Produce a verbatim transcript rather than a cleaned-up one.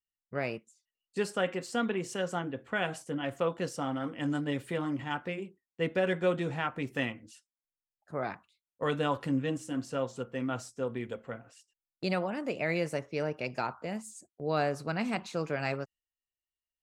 Right. Just like if somebody says I'm depressed and I focus on them and then they're feeling happy, they better go do happy things. Correct. Or they'll convince themselves that they must still be depressed. You know, one of the areas I feel like I got this was when I had children, I was